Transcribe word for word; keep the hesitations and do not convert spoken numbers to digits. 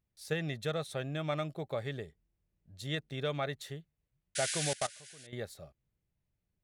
ସେ ନିଜର ସୈନ୍ୟମାନଙ୍କୁ କହିଲେ, ଯିଏ ତୀର ମାରିଛି, ତାକୁ ମୋ ପାଖକୁ ନେଇ ଆସ ।